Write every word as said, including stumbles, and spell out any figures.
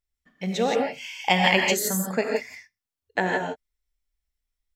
enjoy. And I did some quick uh,